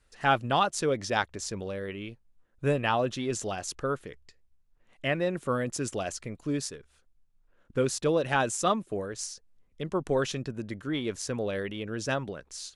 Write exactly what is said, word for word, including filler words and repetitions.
have not so exact a similarity, the analogy is less perfect, and the inference is less conclusive, though still it has some force in proportion to the degree of similarity and resemblance.